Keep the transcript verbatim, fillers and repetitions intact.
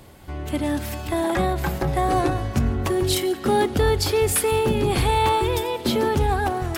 रफ्ता रफ्ता तुझको तुझसे है चुरा